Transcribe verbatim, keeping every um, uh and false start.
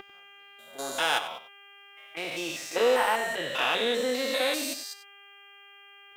Wow. And he still has the Dodgers in his face?